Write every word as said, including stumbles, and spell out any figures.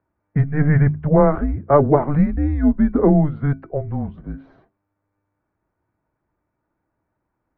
E ne velem doare a warlene eo bet aozet an nozvezh.